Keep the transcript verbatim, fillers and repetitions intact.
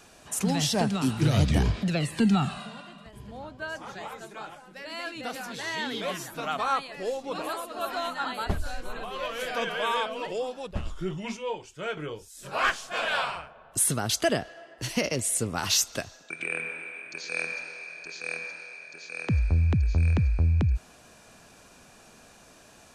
Sluša i gleda. dvesta dva. Moda dvesta dva. dvesta dva povoda. dvesta dva povoda. Kako je gužva? Šta je, bro? Svaštara! Svaštara? E, svašta.